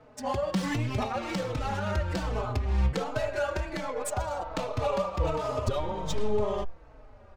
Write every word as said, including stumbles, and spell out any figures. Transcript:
One, three, party all night. Come on, come and come and girl, what's up? Oh, oh, oh. Don't you want